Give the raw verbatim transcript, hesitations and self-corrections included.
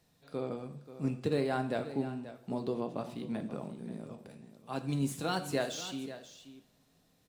că în trei ani de acum Moldova va fi membru al Uniunii Europene. Administrația și